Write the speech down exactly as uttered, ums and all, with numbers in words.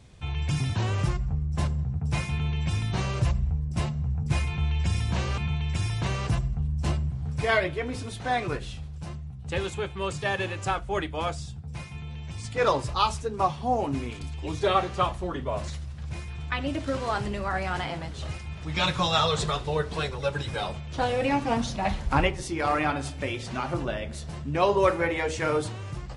Gary, give me some Spanglish. Taylor Swift most added at top forty, boss. Skittles, Austin Mahone. Closed out at top forty, boss. I need approval on the new Ariana image. We gotta call Allers about Lord playing the Liberty Bell. Charlie, what do you want for lunch today? I need to see Ariana's face, not her legs. No Lord radio shows.